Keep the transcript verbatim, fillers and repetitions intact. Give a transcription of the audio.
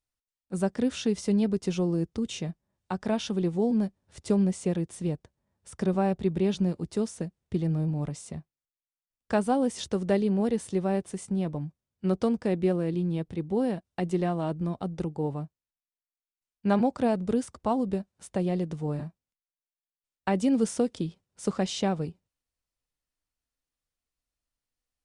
Закрывшие все небо тяжелые тучи окрашивали волны в темно-серый цвет, скрывая прибрежные утесы пеленой мороси. Казалось, что вдали море сливается с небом, но тонкая белая линия прибоя отделяла одно от другого. На мокрой от брызг палубе стояли двое. Один высокий, сухощавый,